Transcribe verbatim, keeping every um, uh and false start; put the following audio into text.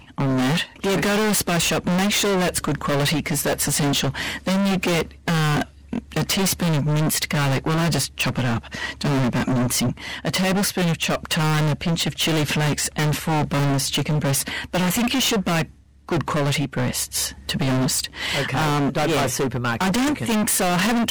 on that. Yeah, go to a spice shop and make sure that's good quality, because that's essential. Then you get uh, a teaspoon of minced garlic. Well, I just chop it up. Don't worry about mincing. A tablespoon of chopped thyme, a pinch of chili flakes, and four boneless chicken breasts. But I think you should buy good quality breasts, to be honest. Okay. Um, don't yeah. buy supermarket I don't chicken. think so. I haven't